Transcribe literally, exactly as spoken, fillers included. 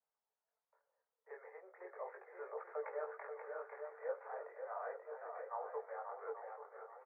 Im Hinblick auf diese Luftverkehrskriege sind derzeitige Ereignisse genauso merkwürdig.